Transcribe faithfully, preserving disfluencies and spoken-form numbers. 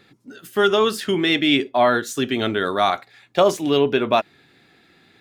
For those who maybe are sleeping under a rock, tell us a little bit about